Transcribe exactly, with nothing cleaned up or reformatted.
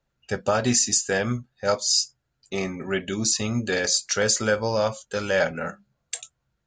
The buddy system helps in reducing the stress level of the learner.